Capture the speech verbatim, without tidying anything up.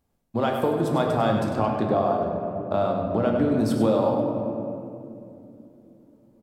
When I focus my time to talk to God, um, when I'm doing this well,